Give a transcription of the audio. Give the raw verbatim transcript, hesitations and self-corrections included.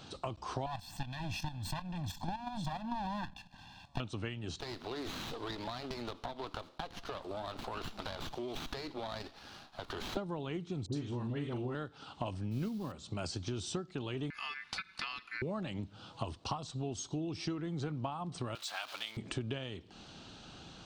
across the nation sending schools on alert. Pennsylvania State Police reminding the public of extra law enforcement at schools statewide after several agencies were made aware of numerous messages circulating warning of possible school shootings and bomb threats happening today.